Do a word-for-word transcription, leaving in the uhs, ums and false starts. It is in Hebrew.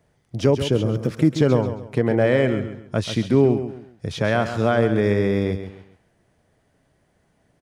לג'וב שלו, לתפקיד שלו, כמנהל השידור, שהיה אחראי ל...